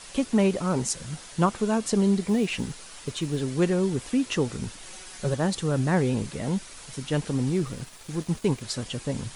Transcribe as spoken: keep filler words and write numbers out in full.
Kit made answer, not without some indignation, that she was a widow with three children, and that as to her marrying again, if the gentleman knew her, he wouldn't think of such a thing.